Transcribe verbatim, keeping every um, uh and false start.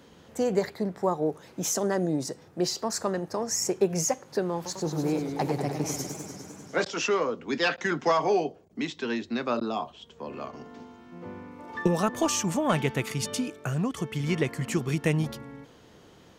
d'Hercule Poirot, il s'en amuse, mais je pense qu'en même temps, c'est exactement ce que voulait Agatha Christie. Rest assured, with Hercule Poirot, mysteries never last for long. On rapproche souvent Agatha Christie à un autre pilier de la culture britannique,